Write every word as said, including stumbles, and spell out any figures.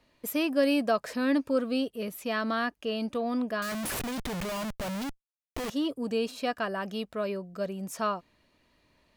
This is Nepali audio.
यसैगरी दक्षिणपूर्वी एसियामा केन्टोनगान फ्लुट ड्रम पनि त्यही उद्देश्यका लागि प्रयोग गरिन्छ।